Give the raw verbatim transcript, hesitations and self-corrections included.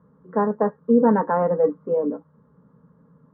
Cartas iban a caer del cielo.